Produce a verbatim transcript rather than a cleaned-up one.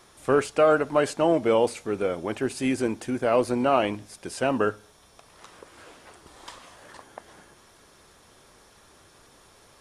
First start of my snowmobiles for the winter season two thousand nine. It's December.